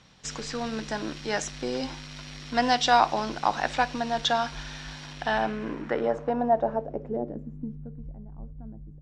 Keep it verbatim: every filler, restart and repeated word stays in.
Diskussion mit dem E S B-Manager und auch E F R A G-Manager. Ähm, der E S B-Manager hat erklärt, es ist nicht wirklich eine Ausnahme, es ist